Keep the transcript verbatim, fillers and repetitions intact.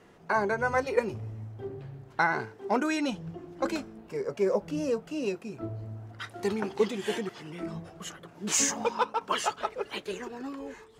Ah, dah nak balik dah ni. Ah, on the way ni. Okey. Okey, okey, okey, okey, okey. Termin, continue, continue. Termin,